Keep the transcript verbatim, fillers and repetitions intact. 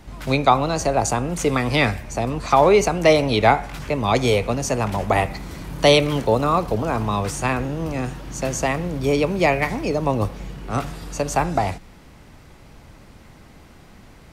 Nguyên con của nó sẽ là sẫm xi măng ha, sẫm khối, sẫm đen gì đó. Cái mỏ dè của nó sẽ là màu bạc. Tem của nó cũng là màu xám xám xám giống da rắn gì đó mọi người. Đó, xám xám bạc.